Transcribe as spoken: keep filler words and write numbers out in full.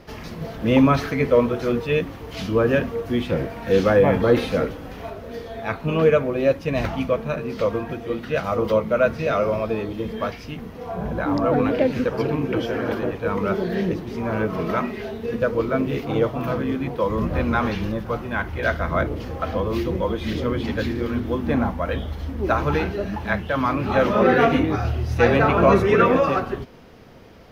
মে মাস থেকে তদন্ত চলছে দু হাজার দুই সাল বাইশ সাল, এখনও এরা বলে যাচ্ছেন একই কথা যে তদন্ত চলছে, আরও দরকার আছে, আরও আমাদের এভিডেন্স পাচ্ছি। তাহলে আমরা ওনাকে সেটা প্রথম দোষারোপে যেটা আমরা এসপি সিনহারে বললাম, সেটা বললাম যে এইরকমভাবে যদি তদন্তের নামে দিনের পর দিন আটকে রাখা হয় আর তদন্ত কবে শেষ হবে সেটা যদি উনি বলতে না পারেন, তাহলে একটা মানুষ যার অলরেডি সেভেন্টি ক্রস করে গেছে